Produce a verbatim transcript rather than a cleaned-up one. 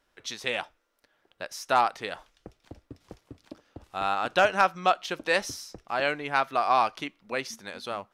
which is here. Let's start here. Uh, I don't have much of this. I only have like, ah, oh, I keep wasting it as well.